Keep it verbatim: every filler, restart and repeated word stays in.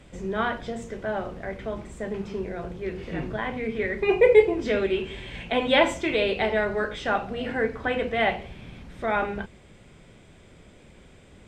It's not just about our twelve to seventeen year old youth, and I'm glad you're here, Jody. And yesterday at our workshop, we heard quite a bit from